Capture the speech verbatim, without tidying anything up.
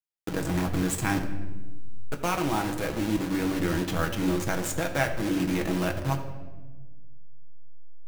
It doesn't happen this time. The bottom line is that we need a real leader in charge who knows how to step back from the media and let